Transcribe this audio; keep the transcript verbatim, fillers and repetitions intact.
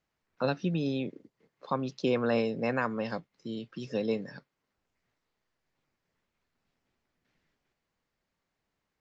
แล้วพี่มีพอมีเกมอะไรแนะนำไหมครับที่พี่เคยเล่นนะครับ